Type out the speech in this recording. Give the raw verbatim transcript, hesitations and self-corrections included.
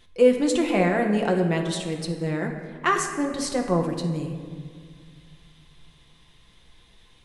If Mister Hare and the other magistrates are there, ask them to step over to me.